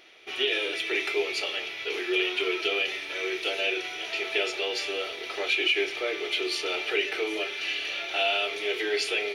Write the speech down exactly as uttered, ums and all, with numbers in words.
Yeah, it's pretty cool and something that we really enjoyed doing. You know, we've donated you know, ten thousand dollars for the, the Christchurch earthquake, which was uh, pretty cool, and um, you know, various things.